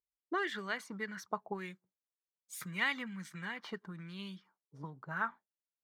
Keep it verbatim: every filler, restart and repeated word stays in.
Ну и жила себе на спокое. Сняли мы, значит, у ней луга.